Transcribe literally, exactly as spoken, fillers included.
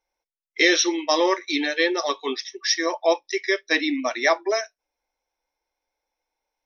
És un valor inherent a la construcció òptica per invariable.